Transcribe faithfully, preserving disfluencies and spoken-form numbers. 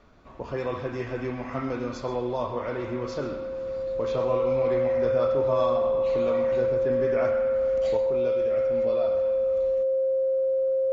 وخير الهدي هدي محمد صلى الله عليه وسلم، وشر الأمور محدثاتها، وكل محدثة بدعة، وكل بدعة ضلالة.